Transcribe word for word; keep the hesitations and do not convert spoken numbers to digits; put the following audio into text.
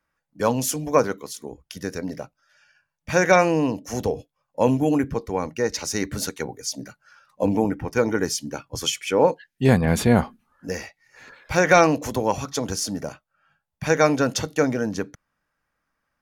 명승부가 될 것으로 기대됩니다. 팔 강 구도 엄공 리포터와 함께 자세히 분석해 보겠습니다. 엄공 리포터 연결돼 있습니다. 어서 오십시오. 예, 안녕하세요. 네, 팔 강 구도가 확정됐습니다. 팔 강전 첫 경기는 이제